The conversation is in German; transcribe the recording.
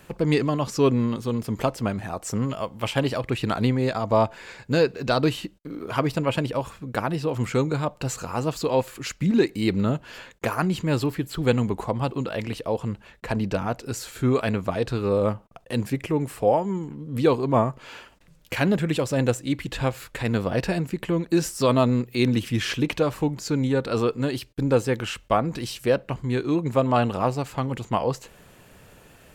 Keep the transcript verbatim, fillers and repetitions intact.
Hat bei mir immer noch so einen, so einen, so einen Platz in meinem Herzen. Wahrscheinlich auch durch den Anime, aber ne, dadurch habe ich dann wahrscheinlich auch gar nicht so auf dem Schirm gehabt, dass Rasov so auf Spieleebene gar nicht mehr so viel Zuwendung bekommen hat und eigentlich auch ein Kandidat ist für eine weitere Entwicklung, Form, wie auch immer. Kann natürlich auch sein, dass Epitaph keine Weiterentwicklung ist, sondern ähnlich wie Schlichter funktioniert. Also, ne, ich bin da sehr gespannt. Ich werde noch mir irgendwann mal einen Rasov fangen und das mal aus.